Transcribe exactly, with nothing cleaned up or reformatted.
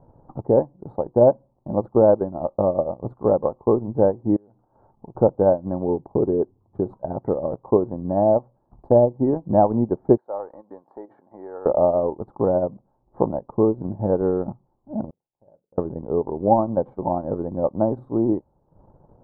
Okay, just like that. And let's grab in our uh, let's grab our closing tag here. We'll cut that, and then we'll put it just after our closing nav tag here. Now we need to fix our indentation here. Uh, let's grab from that closing header and tab everything over one. That should line everything up nicely.